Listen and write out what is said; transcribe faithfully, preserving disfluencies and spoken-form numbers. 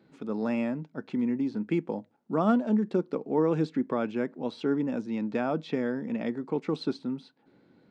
for the land, our communities, and people. Ron undertook the Oral History Project while serving as the endowed chair in agricultural systems